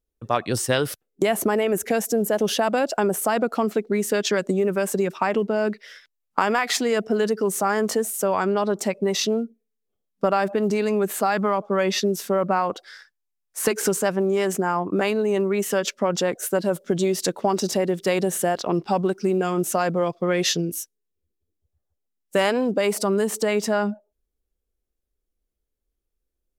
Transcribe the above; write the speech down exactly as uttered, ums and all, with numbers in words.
about yourself? Yes, my name is Kirsten Zettel-Schabert. I'm a cyber conflict researcher at the University of Heidelberg. I'm actually a political scientist, so I'm not a technician, but I've been dealing with cyber operations for about six or seven years now, mainly in research projects that have produced a quantitative data set on publicly known cyber operations. Then, based on this data,